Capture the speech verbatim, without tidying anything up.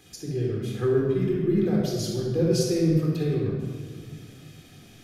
investigators, her repeated relapses were devastating for Taylor.